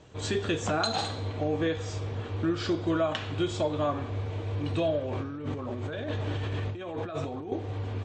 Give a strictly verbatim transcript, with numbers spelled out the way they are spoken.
C'est très simple, on verse le chocolat deux cents grammes dans le bol en verre et on le place dans l'eau.